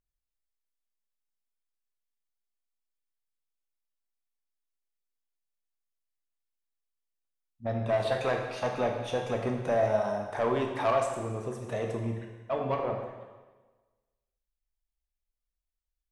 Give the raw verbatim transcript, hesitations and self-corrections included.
ده انت شكلك شكلك شكلك انت اتهويت اتهوست بالنصوص بتاعتهم دي اول مره.